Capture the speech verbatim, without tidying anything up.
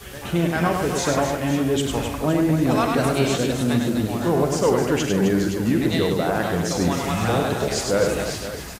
can't help itself and it is proclaiming what God has said to them to do. Well, what's so interesting is you can go back and see multiple studies